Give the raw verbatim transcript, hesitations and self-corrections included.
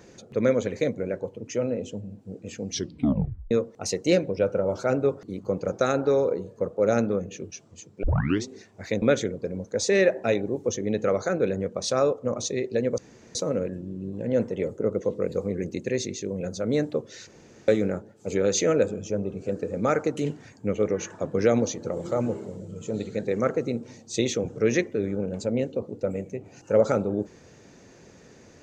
Tomemos el ejemplo, la construcción es un, es un sector hace tiempo ya trabajando y contratando, incorporando en sus, en sus planes a gente de comercio, lo tenemos que hacer. Hay grupos, se viene trabajando el año pasado, no, hace el año pasado, no, el año anterior, creo que fue por el dos mil veintitrés, hizo un lanzamiento. Hay una asociación, la Asociación de Dirigentes de Marketing, nosotros apoyamos y trabajamos con la Asociación de Dirigentes de Marketing, se hizo un proyecto y un lanzamiento justamente trabajando